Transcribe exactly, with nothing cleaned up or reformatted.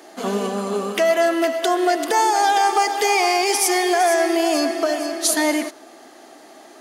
करम तुम दावत इस्लामी पर सर